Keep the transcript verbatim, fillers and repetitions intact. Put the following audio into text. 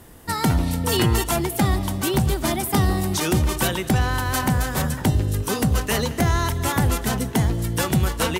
చూపు కలిపా ఊపు తెలిపా కాలు కలిపా దమ్మ తొలి